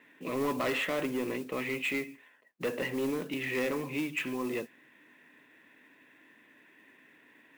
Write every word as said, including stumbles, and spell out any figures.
é uma baixaria, né? Então a gente determina e gera um ritmo ali.